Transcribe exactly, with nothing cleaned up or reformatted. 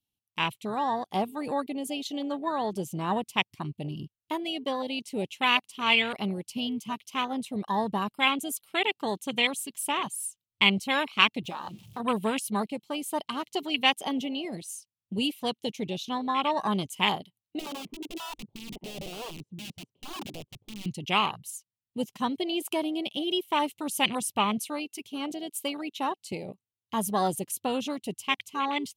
After all, every organization in the world is now a tech company, and the ability to attract, hire, and retain tech talent from all backgrounds is critical to their success. Enter HackaJob, a reverse marketplace that actively vets engineers. We flip the traditional model on its head. Into jobs, with companies getting an eighty-five percent response rate to candidates they reach out to, as well as exposure to tech talent